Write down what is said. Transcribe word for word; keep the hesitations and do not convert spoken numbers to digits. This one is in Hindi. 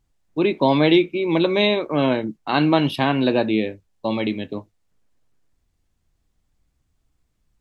पूरी कॉमेडी की मतलब मैं अ, आन बान शान लगा दी है कॉमेडी में तो।